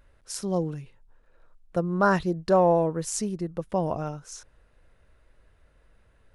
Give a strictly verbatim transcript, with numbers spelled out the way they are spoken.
Slowly, the mighty door receded before us.